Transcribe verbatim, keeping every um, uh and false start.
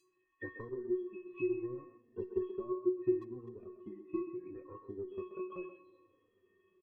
Erforderlich ist vielmehr, dass der Staat Systemierende Aktivitäten in der Außenwirtschaft ergreift.